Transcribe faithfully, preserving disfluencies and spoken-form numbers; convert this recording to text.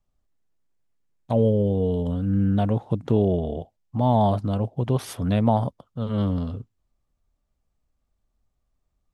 おー、なるほど。まあ、なるほどっすね。まあ、うん。